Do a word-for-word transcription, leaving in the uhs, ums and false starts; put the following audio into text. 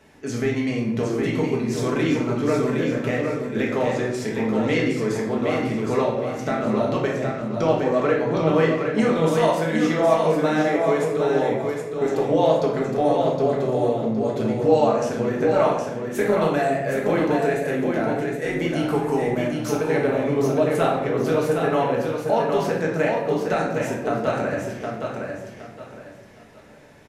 svenimento, lo dico con il sorriso naturalmente perché le cose secondo il medico e secondo anche Nicolò stanno andando bene, dopo lo avremo con noi. Io non so se riuscirò a colmare questo, questo vuoto che è un po' un vuoto di cuore se volete, però secondo me eh, voi potreste aiutare e vi dico come. Sapete che abbiamo un numero WhatsApp che è lo zero sette nove otto sette tre ottanta settanta tre.